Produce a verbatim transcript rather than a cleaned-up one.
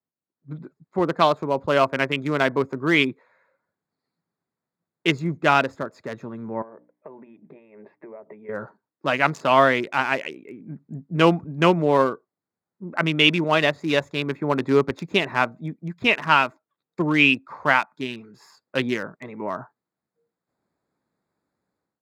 for the college football playoff, and I think you and I both agree, is you've got to start scheduling more elite games throughout the year. Like, I'm sorry, I, I no no more. I mean, maybe one F C S game if you want to do it, but you can't have you you can't have three crap games a year anymore.